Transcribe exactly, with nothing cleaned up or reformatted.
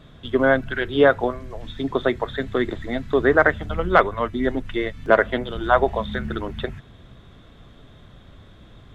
y yo me aventuraría con un cinco o seis por ciento de crecimiento de la región de los lagos. No olvidemos que la región de los lagos concentra un ochenta